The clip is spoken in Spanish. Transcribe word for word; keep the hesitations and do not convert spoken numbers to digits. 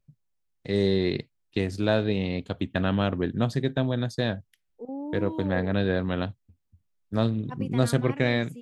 eh, que es la de Capitana Marvel. No sé qué tan buena sea, pero pues me dan Uh, ganas de vérmela. No, no Capitana sé por Marvel, qué, sí.